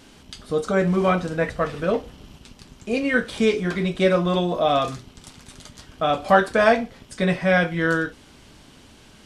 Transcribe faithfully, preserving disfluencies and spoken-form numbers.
So let's go ahead and move on to the next part of the build. In your kit, you're going to get a little um, uh, parts bag. It's going to have your